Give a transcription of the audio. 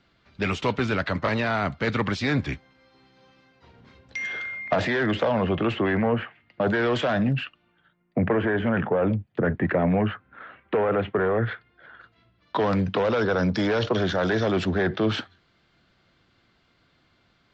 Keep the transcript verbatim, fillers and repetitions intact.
de los topes de la campaña Petro Presidente. Así es, Gustavo, nosotros tuvimos más de dos años, un proceso en el cual practicamos todas las pruebas, con todas las garantías procesales a los sujetos